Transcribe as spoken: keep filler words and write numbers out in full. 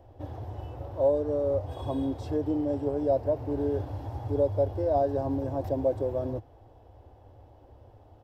और हम छः दिन में जो है यात्रा पूरे पूरा करके आज हम यहाँ चंबा चौगान में